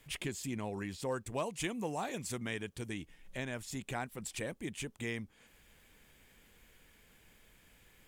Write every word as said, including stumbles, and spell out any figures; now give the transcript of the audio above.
Casino Resort. Well, Jim, the Lions have made it to the N F C Conference Championship game.